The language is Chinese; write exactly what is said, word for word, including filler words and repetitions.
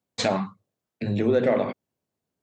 想嗯留在这儿的话，